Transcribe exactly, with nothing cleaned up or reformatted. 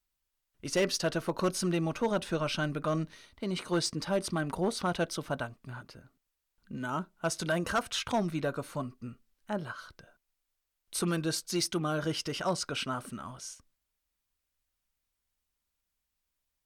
Ich selbst hatte vor kurzem den Motorradführerschein begonnen, den ich größtenteils meinem Großvater zu verdanken hatte. »Na, hast du deinen Kraftstrom wiedergefunden?« Er lachte. »Zumindest siehst du mal richtig ausgeschlafen aus.«